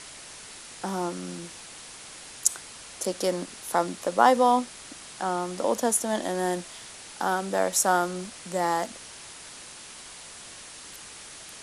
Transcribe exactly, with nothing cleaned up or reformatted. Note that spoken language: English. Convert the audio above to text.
um, taken from the Bible, um, the Old Testament, and then um, there are some that